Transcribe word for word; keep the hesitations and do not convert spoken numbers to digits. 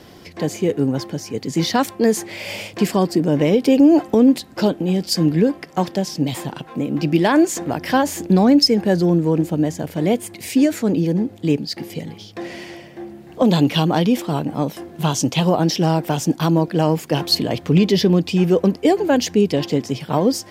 dass hier irgendwas passierte. Sie schafften es, die Frau zu überwältigen und konnten ihr zum Glück auch das Messer abnehmen. Die Bilanz war krass. neunzehn Personen wurden vom Messer verletzt, vier von ihnen lebensgefährlich. Und dann kamen all die Fragen auf. War es ein Terroranschlag? War es ein Amoklauf? Gab es vielleicht politische Motive? Und irgendwann später stellt sich raus,